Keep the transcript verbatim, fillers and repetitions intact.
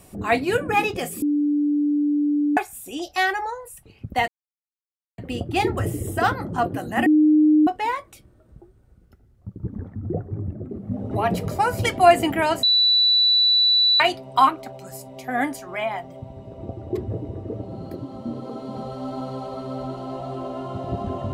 Are you ready to see sea animals that begin with some of the letters of the alphabet? Watch closely, boys and girls. White octopus turns red.